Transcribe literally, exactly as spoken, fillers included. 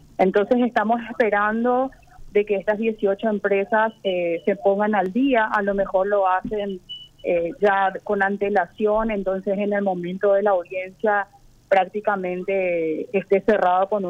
Entonces estamos esperando de que estas dieciocho empresas eh, se pongan al día, a lo mejor lo hacen eh, ya con antelación, entonces en el momento de la audiencia prácticamente esté cerrado con un